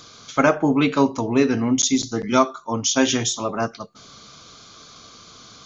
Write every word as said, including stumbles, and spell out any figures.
Es farà públic el tauler d'anuncis del lloc on s'haja celebrat la prova.